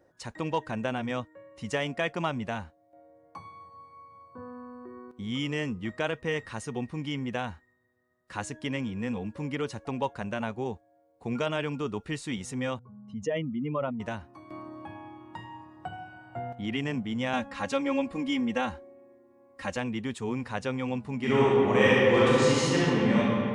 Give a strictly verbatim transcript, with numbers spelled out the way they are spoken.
작동법 간단하며 디자인 깔끔합니다. 이 위는 뉴카르페 가습 온풍기입니다. 가습 기능 있는 온풍기로 작동법 간단하고 공간 활용도 높일 수 있으며 디자인 미니멀합니다. 일 위는 미냐 가정용 온풍기입니다. 가장 리뷰 좋은 가정용 온풍기로 올해 월주시 시제품이며